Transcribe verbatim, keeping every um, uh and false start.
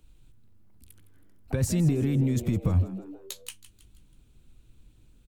Person dey read newspaper.